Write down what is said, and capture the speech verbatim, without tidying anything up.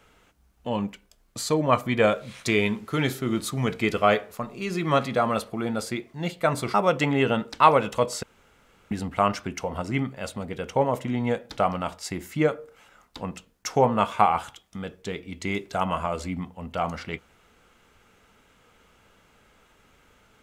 Und So macht wieder den Königsflügel zu mit G drei. Von E sieben hat die Dame das Problem, dass sie nicht ganz so... Aber Dinglehrerin arbeitet trotzdem. In diesem Plan spielt Turm H sieben. Erstmal geht der Turm auf die Linie, Dame nach C vier und Turm nach H acht mit der Idee Dame H sieben und Dame schlägt.